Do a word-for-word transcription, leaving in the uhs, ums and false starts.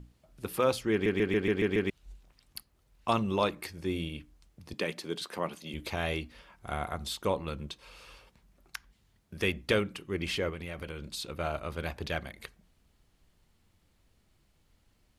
the first really, really, really, really, unlike the the data that has come out of the U K uh, and Scotland, they don't really show any evidence of a, of an epidemic.